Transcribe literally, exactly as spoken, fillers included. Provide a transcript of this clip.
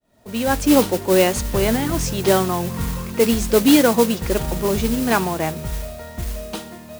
obývacího pokoje spojeného s jídelnou, který zdobí rohový krb obložený mramorem.